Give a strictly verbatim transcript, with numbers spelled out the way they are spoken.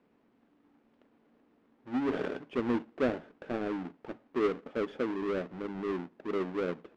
Wych Jamaica, cau, papur, croeshoelio, mynydd, gwrywed.